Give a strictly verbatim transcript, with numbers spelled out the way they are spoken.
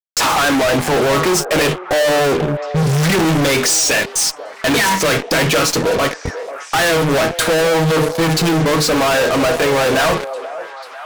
timeline for orcas, and it all really makes sense, and yeah. it's like digestible. Like I have like twelve or fifteen books on my on my thing right now.